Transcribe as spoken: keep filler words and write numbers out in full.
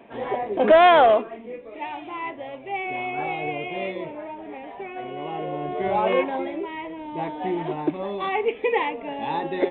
Go! Down by the bay, back to my home. I did not go. I did.